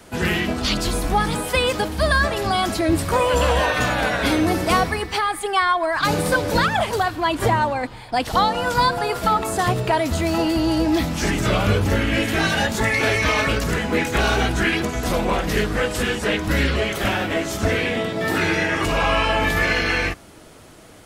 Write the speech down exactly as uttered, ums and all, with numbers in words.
I just want to see the floating lanterns gleam. And with every passing hour, I'm so glad I left my tower. Like all you lovely folks, I've got a dream. She's got a dream, he's got a dream, they got a dream, we've got a dream. So what difference is it really, that is dream?